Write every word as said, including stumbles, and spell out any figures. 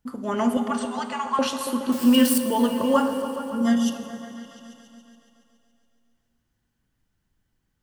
Que bom, não vou pôr cebola, que eu não gosto de comer cebola crua, mas